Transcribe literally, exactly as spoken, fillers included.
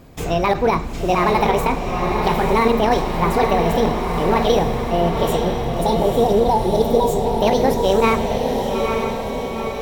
Eh, la locura de la banda terrorista, que afortunadamente hoy, la suerte del destino, eh, no ha querido eh, que, se, que se hayan producido el número de víctimas teóricos que una